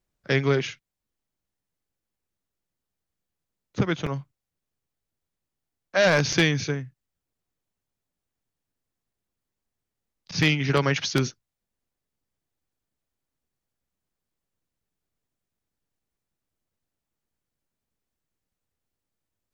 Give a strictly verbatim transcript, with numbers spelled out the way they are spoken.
Em inglês. Sabia disso ou não? É, sim, sim. Sim, geralmente precisa.